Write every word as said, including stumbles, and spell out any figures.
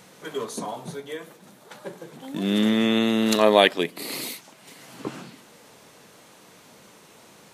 I'm gonna do a Psalms again. Mmm, unlikely.